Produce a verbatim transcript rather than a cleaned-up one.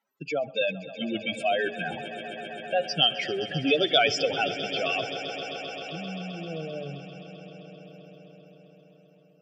The job then, you would be fired now. That's not true, because the other guy still has the job.